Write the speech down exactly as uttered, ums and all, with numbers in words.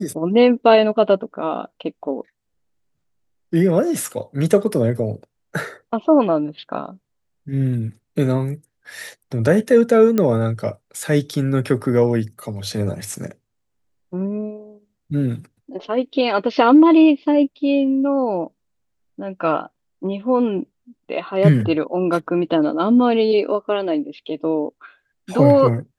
ご年配の方とか結構、え、マジっすか？見たことないかも。あ、そうなんですか。うん。え、なん、でも大体歌うのはなんか最近の曲が多いかもしれないですね。うーん。うん。最近、私あんまり最近の、なんか、日本で流行ってうん。る音楽みたいなのあんまりわからないんですけど、どう、はいはい。